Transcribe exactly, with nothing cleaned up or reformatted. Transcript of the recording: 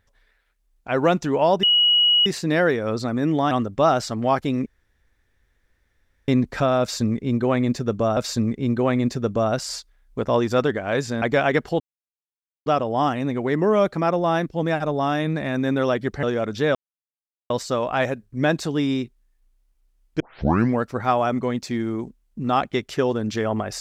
I run through all these scenarios. I'm in line on the bus. I'm walking in cuffs and in going into the bus and in going into the bus with all these other guys. And I got, I get pulled out of line. They go, Uemura, come out of line, pull me out of line. And then they're like, you're apparently out of jail. So I had mentally built a framework for how I'm going to not get killed in jail myself.